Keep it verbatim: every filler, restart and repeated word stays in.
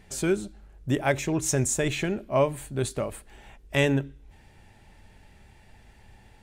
the actual sensation of the stuff. And